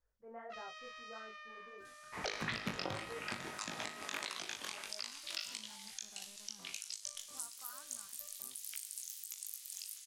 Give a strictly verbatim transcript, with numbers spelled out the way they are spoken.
Then at about fifty yards from the gate.